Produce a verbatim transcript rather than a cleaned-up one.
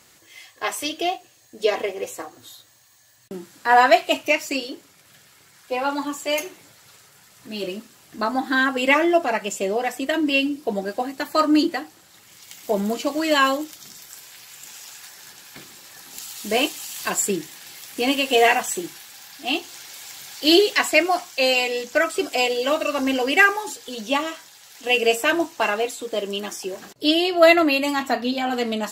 Así que ya regresamos. A la vez que esté así, ¿qué vamos a hacer? Miren, vamos a virarlo para que se dore así también, como que coge esta formita, con mucho cuidado. ¿Ven? Así. Tiene que quedar así, ¿eh? Y hacemos el próximo, el otro también lo viramos y ya regresamos para ver su terminación. Y bueno, miren, hasta aquí ya la terminación.